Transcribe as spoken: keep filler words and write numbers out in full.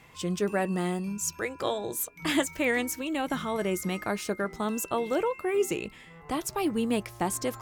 Gingerbread men, sprinkles. As parents, we know the holidays make our sugar plums a little crazy. That's why we make festive